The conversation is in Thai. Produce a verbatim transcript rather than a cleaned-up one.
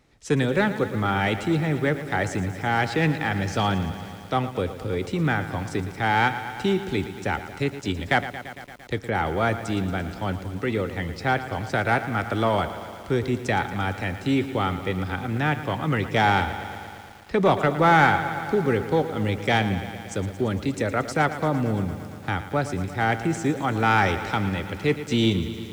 เสนอร่างกฎหมายที่ให้เว็บขายสินค้าเช่น Amazon ต้องเปิดเผยที่มาของสินค้าที่ผลิตจากประเทศจีนนะครับเธอกล่าวว่าจีนบั่นทอนผลประโยชน์แห่งชาติของสหรัฐมาตลอดเพื่อที่จะมาแทนที่ความเป็นมหาอำนาจของอเมริกาเธอบอกครับว่าผู้บริโภคอเมริกันสมควรที่จะรับทราบข้อมูลหากว่าสินค้าที่ซื้อออนไลน์ทำในประเทศจีน